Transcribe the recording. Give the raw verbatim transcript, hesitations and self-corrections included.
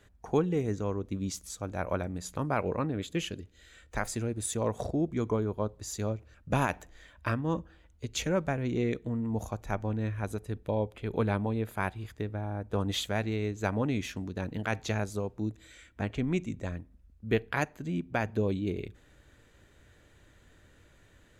کل هزار و دویست سال در عالم اسلام بر قرآن نوشته شده، تفسیرهای بسیار خوب یا گاهی اوقات بسیار بد. اما چرا برای اون مخاطبان حضرت باب که علمای فرهیخته و دانشور زمان ایشون بودن اینقدر جذاب بود؟ بلکه میدیدن به قدری بدایع